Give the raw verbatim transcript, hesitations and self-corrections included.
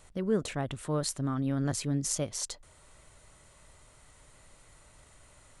They will try to force them on you unless you insist.